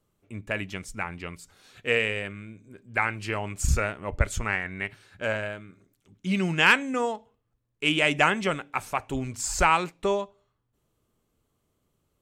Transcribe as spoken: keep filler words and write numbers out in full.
Intelligence Dungeons, eh, Dungeons, ho perso una N, eh, in un anno A I Dungeon ha fatto un salto